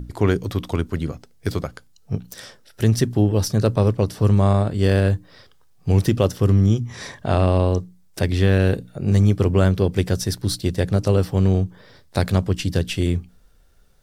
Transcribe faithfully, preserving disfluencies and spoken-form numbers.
odtudkoliv podívat. Je to tak? V principu vlastně ta Power platforma je multiplatformní, a, takže není problém tu aplikaci spustit jak na telefonu, tak na počítači.